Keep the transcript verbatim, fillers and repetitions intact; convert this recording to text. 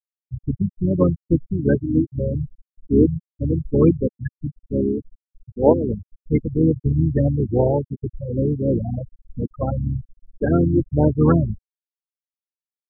It is not unfit to regulate men, good, unemployed, but active players, warless, capable of bringing down the walls of the palais royal by crying, "Down with Mazarin!"